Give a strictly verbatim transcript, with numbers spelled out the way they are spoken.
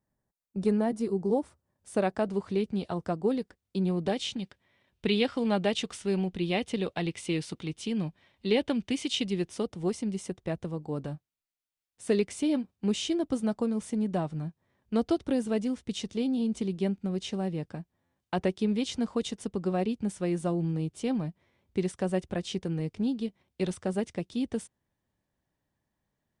Геннадий Углов, сорокадвухлетний алкоголик и неудачник, приехал на дачу к своему приятелю Алексею Суклетину летом тысяча девятьсот восемьдесят пятого года. С Алексеем мужчина познакомился недавно, но тот производил впечатление интеллигентного человека, а таким вечно хочется поговорить на свои заумные темы, пересказать прочитанные книги и рассказать какие-то